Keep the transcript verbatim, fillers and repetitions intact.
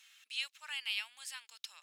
बियो फरायनायाव मोजां गथ'।